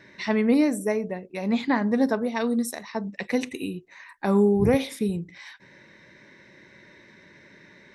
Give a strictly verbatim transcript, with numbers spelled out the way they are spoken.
حميمية ازاي ده؟ يعني احنا عندنا طبيعي قوي نسأل حد اكلت ايه او رايح فين.